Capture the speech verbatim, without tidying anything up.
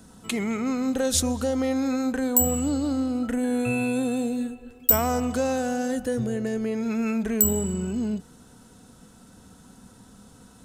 கின்ற சுகமென்று ஒன்று தாங்காத மனமென்று ஒன்று